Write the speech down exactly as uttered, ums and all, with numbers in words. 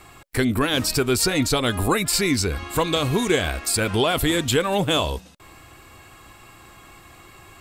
Congrats to the Saints on a great season from the Houdatts at Lafayette General Health.